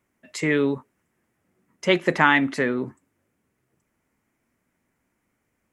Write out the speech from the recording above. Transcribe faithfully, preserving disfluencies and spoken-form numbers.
to take the time to